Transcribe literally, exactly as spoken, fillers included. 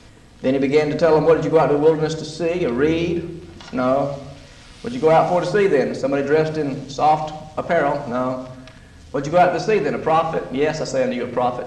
Then he began to tell them, what did you go out to the wilderness to see? A reed? No. What did you go out for to see then? Somebody dressed in soft apparel? No. What did you go out to see then? A prophet? Yes, I say unto you a prophet.